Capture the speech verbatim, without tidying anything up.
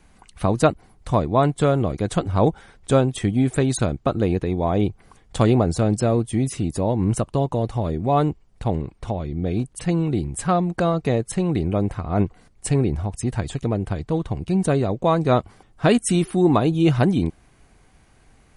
否則台灣將來嘅出口將處於非常不利嘅地位。蔡英文上晝主持咗五十多個台灣同台美青年參加嘅青年論壇，青年學子提出嘅問題都同經濟有關㗎。喺智庫米爾肯言